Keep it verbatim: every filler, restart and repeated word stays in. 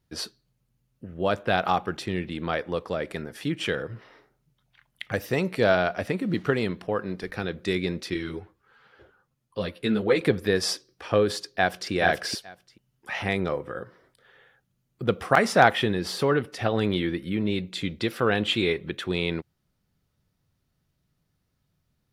what that opportunity might look like in the future, I think uh, I think it'd be pretty important to kind of dig into, like, in the wake of this post F T X hangover, the price action is sort of telling you that you need to differentiate between